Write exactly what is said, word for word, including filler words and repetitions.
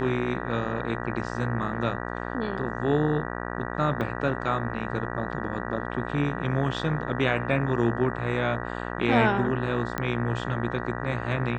कोई एक डिसीजन मांगा तो हम्म वो उतना बेहतर काम नहीं कर पाता बहुत बार, क्योंकि इमोशन अभी एट द एंड वो रोबोट है या एआई हाँ टूल है, उसमें इमोशन अभी तक इतने हैं नहीं।